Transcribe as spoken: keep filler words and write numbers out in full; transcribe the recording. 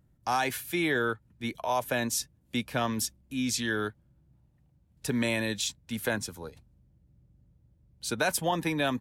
I fear the offense becomes easier to manage defensively. So that's one thing that I'm